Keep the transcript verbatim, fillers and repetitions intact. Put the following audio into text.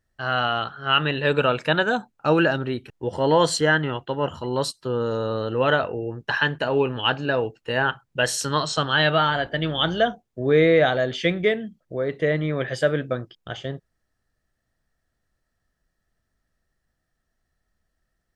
ه- هعمل هجرة لكندا أو لأمريكا، وخلاص يعني يعتبر خلصت آه، الورق وامتحنت أول معادلة وبتاع، بس ناقصة معايا بقى على تاني معادلة وعلى الشنجن وإيه تاني والحساب البنكي عشان